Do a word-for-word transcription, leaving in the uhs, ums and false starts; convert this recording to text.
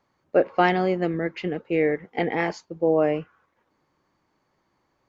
But finally the merchant appeared, and asked the boy